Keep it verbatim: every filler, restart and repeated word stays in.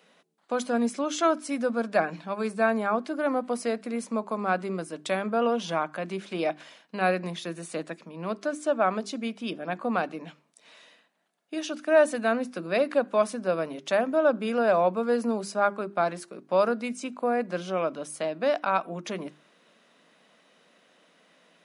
Poštovani slušaoci, dobar dan. Ovo izdanje Autograma posvetili smo komadima za čembalo Žaka Diflija. Narednih šezdesetak minuta sa vama će biti Ivana Komadina. Još od kraja sedamnaestog veka posjedovanje čembala bilo je obavezno u svakoj parijskoj porodici koja je držala do sebe, a učenje